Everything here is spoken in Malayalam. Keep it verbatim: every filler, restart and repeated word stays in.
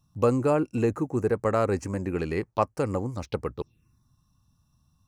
ബംഗാൾ ലഘുകുതിരപ്പട റെജിമെന്റുകളിലെ പത്തെണ്ണവും നഷ്ടപ്പെട്ടു.